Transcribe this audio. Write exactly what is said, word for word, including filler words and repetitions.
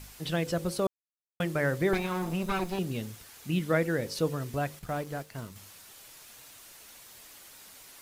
In tonight's episode, we're joined by our very own Levi Damien, lead writer at silver and black pride dot com.